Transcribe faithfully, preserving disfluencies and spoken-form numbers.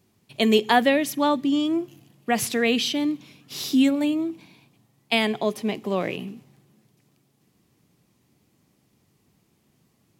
In the other's well-being, restoration, healing, and ultimate glory.